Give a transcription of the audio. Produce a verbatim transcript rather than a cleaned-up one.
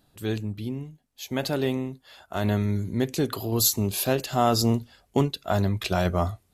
wilden Bienen, Schmetterlingen, einem mittelgroßen Feldhasen und einem Kleiber.